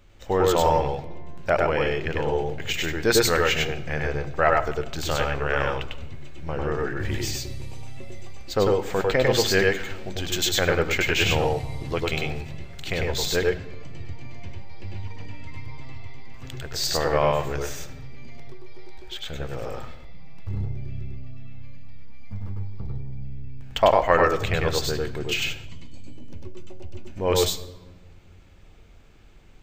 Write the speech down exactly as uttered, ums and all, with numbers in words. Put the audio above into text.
horizontal. That way it'll extrude this direction and then wrap the design around my rotary piece. So for a candlestick, we'll do just kind of a traditional looking candlestick. Let's start off with just kind of a top part of the candlestick, which most